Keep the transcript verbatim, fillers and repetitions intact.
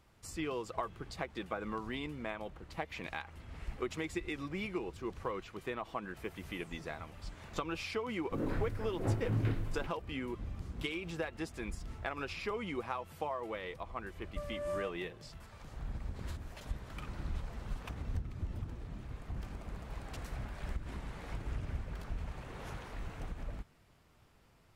Seals are protected by the Marine Mammal Protection Act, which makes it illegal to approach within one hundred fifty feet of these animals. So I'm going to show you a quick little tip to help you gauge that distance, and I'm going to show you how far away one hundred fifty feet really is.